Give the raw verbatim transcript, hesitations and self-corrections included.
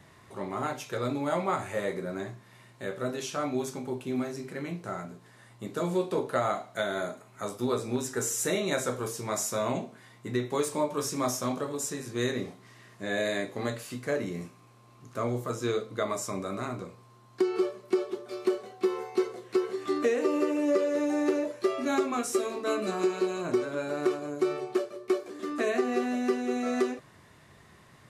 cromática, ela não é uma regra, né? É para deixar a música um pouquinho mais incrementada. Então eu vou tocar é, as duas músicas sem essa aproximação e depois com a aproximação para vocês verem é, como é que ficaria. Então eu vou fazer gamação danada. É, gamação danada.